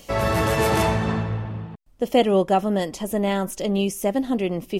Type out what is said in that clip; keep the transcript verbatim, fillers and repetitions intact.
The federal government has announced a new seven hundred fifty